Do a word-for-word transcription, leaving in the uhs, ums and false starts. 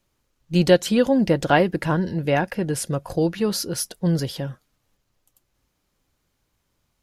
Die Datierung der drei bekannten Werke des Macrobius ist unsicher.